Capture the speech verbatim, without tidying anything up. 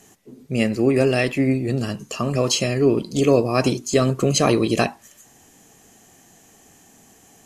缅族原来居于云南，唐朝迁入伊洛瓦底江中下游一带。